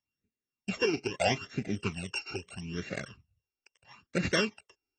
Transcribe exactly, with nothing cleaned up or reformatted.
Ich bin mit dem Aufzug unterwegs zum Kniesaal. Da stand